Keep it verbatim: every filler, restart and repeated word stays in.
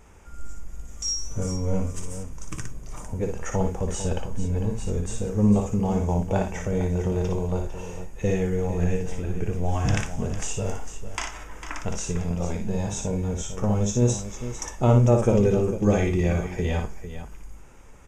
So uh, I'll get the tripod set up in a minute. So it's uh, running off a nine volt battery. There's a little uh, aerial there, there's a little bit of wire. Let's, uh, that's the end of it there, so no surprises. And I've got a little radio here.